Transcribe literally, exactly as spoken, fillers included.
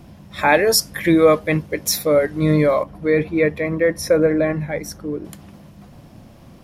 Harris grew up in Pittsford, New York, where he attended Sutherland High School.